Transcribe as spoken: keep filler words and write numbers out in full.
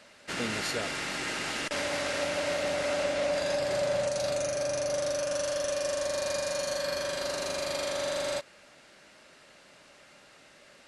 clean this up.